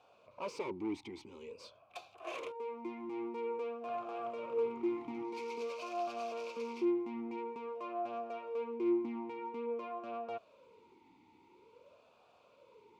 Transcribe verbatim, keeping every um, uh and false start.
I saw Brewster's Millions.